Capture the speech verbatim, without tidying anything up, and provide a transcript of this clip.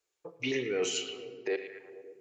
bilmiyorsun de